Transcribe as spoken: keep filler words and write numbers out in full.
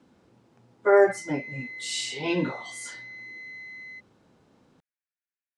Birds make me jingles.